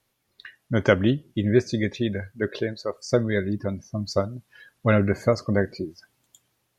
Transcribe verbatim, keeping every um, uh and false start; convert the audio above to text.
Notably, he investigated the claims of Samuel Eaton Thompson, one of the first conductees.